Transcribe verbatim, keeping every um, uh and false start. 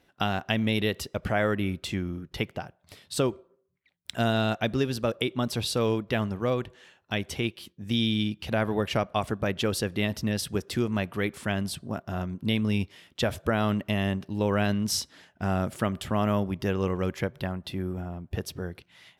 uh, I made it a priority to take that. So uh, I believe it was about eight months or so down the road, I take the cadaver workshop offered by Joseph D'Antonis with two of my great friends, um, namely Jeff Brown and Lorenz uh, from Toronto. We did a little road trip down to um, Pittsburgh.